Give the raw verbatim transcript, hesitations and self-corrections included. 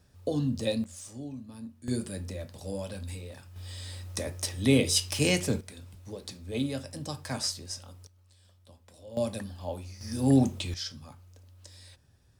Och den voel man över der Brodem her. Det leegketelke wordt weer in der kast gezet. Der Brodem hou goed geschmackt.